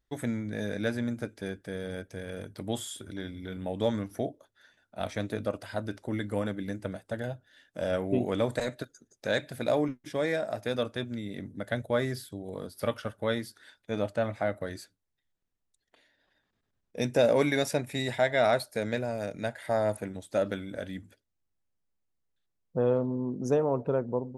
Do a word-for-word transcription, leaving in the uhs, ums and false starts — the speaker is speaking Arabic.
شوف ان لازم انت ت- ت- ت- تبص لل- للموضوع من فوق عشان تقدر تحدد كل الجوانب اللي انت محتاجها. آه، و- ولو تعبت تعبت في الاول شوية هتقدر تبني مكان كويس وستراكشر كويس، تقدر تعمل حاجة كويسة. انت قول لي مثلا في حاجة عايز تعملها ناجحة في المستقبل القريب. أم، زي ما قلت لك برضو